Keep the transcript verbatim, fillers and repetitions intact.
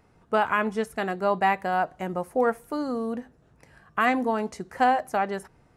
but I'm just gonna go back up, and before food, I'm going to cut. So I just